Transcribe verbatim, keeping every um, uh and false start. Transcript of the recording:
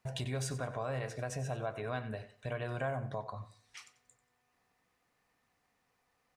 Adquirió superpoderes gracias al Batiduende, pero le duraron poco.